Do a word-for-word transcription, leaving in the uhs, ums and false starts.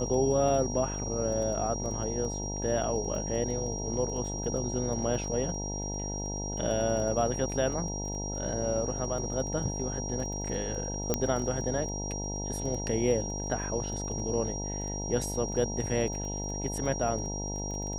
جوه البحر قعدنا نهيص وبتاع واغاني ونرقص وكده، ونزلنا المياه شويه. آه بعد كده طلعنا آه رحنا بقى نتغدى في واحد هناك، غدينا عند واحد هناك اسمه كيال بتاع حواوشي اسكندراني. يسطا بجد فاجر، اكيد سمعت عنه.